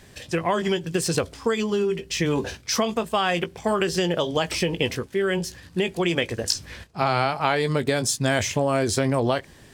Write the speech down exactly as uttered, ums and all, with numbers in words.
It's an argument that this is a prelude to Trumpified partisan election interference. Nick, what do you make of this? Uh, I am against nationalizing elect